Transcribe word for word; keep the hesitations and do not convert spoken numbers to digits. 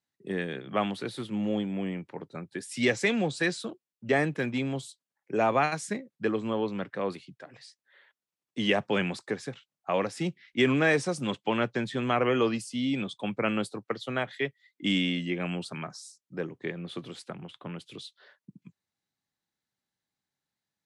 Eh, vamos, eso es muy, muy importante. Si hacemos eso, ya entendimos la base de los nuevos mercados digitales y ya podemos crecer. Ahora sí, y en una de esas nos pone atención Marvel o D C, nos compran nuestro personaje y llegamos a más de lo que nosotros estamos con nuestros